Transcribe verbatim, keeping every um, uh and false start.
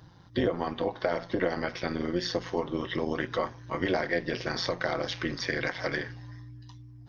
Diamant Oktáv türelmetlenül visszafordult Lórika, a világ egyetlen szakállas pincére felé.